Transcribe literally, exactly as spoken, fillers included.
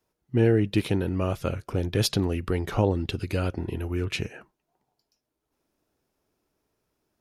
Mary, Dickon and Martha clandestinely bring Colin to the garden in a wheelchair.